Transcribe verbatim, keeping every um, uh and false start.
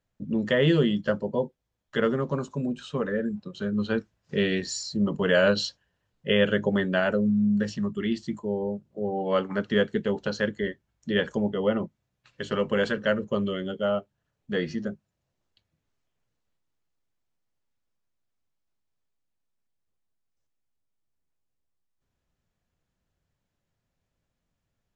Nunca he ido y tampoco creo que no conozco mucho sobre él, entonces no sé eh, si me podrías eh, recomendar un destino turístico o alguna actividad que te gusta hacer que dirías como que bueno, eso lo podría hacer Carlos cuando venga acá de visita.